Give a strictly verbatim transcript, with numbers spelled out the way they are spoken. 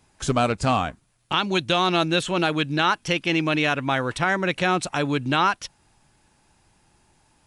X amount of time. I'm with Don on this one. I would not take any money out of my retirement accounts. I would not